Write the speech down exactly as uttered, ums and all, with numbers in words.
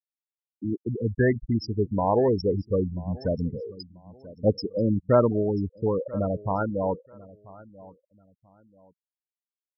a big piece of his model is that he plays in seven days. That's an incredibly short amount of time. They'll